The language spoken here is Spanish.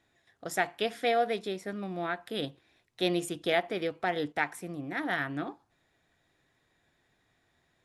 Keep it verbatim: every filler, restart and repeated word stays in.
O sea, qué feo de Jason Momoa que, que ni siquiera te dio para el taxi ni nada, ¿no?